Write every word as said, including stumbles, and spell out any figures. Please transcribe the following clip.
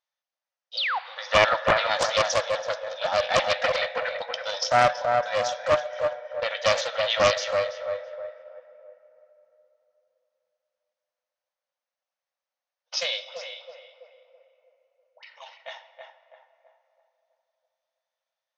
pues ya romper más ya sabían, hay gente que le pone un poquito de sal, de azúcar, pero ya eso no lleva eso. Sí, sí.